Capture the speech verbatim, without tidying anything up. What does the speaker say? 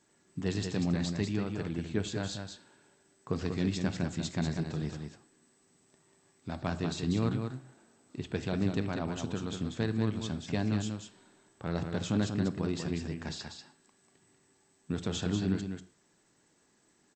desde este monasterio de religiosas concepcionistas franciscanas de Toledo. La paz del Señor, especialmente para vosotros los enfermos, los ancianos, para las personas que no podéis salir de casa. Nuestro saludo